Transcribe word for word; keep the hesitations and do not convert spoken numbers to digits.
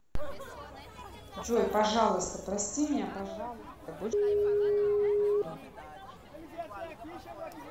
Джой, пожалуйста, прости меня, пожалуйста.